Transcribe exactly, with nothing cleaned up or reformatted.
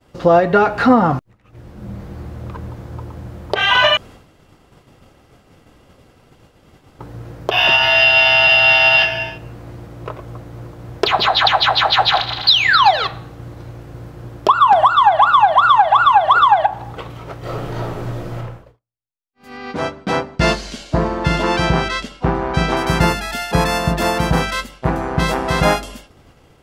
supply dot com.